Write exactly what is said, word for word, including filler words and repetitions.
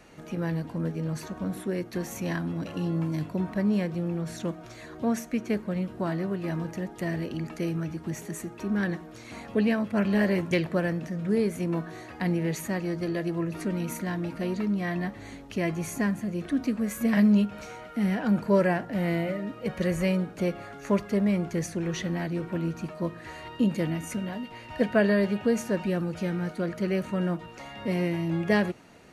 Settimana, come di nostro consueto, siamo in compagnia di un nostro ospite con il quale vogliamo trattare il tema di questa settimana. Vogliamo parlare del quarantaduesimo anniversario della rivoluzione islamica iraniana, che a distanza di tutti questi anni eh, ancora eh, è presente fortemente sullo scenario politico internazionale. Per parlare di questo abbiamo chiamato al telefono eh, Davide.